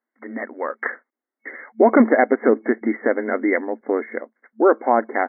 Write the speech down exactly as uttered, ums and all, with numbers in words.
the network. Welcome to episode fifty-seven of the Emerald Flow Show. We're a podcast